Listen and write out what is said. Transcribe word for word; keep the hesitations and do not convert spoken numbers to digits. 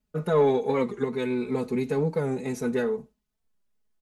o, o lo, lo que el- los turistas buscan en Santiago.